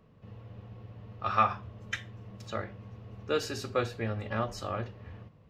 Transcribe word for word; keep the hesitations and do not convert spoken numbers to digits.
Aha, sorry. This is supposed to be on the outside.